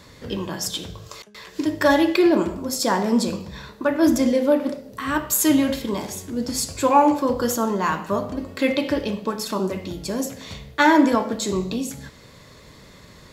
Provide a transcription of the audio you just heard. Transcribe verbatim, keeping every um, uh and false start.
industry. The curriculum was challenging but was delivered with absolute finesse, with a strong focus on lab work, with critical inputs from the teachers and the opportunities